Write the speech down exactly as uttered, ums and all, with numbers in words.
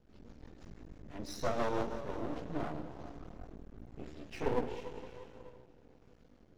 And so they want to know if the church